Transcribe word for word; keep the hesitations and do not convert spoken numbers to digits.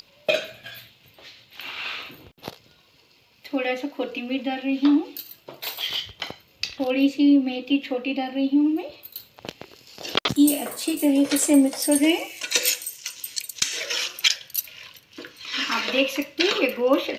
थोड़ा सा कोथिंबीर डाल रही हूँ, थोड़ी सी मेथी छोटी डाल रही हूँ मैं। ये अच्छी तरीके से मिक्स हो जाए। आप देख सकते हैं ये गोश्त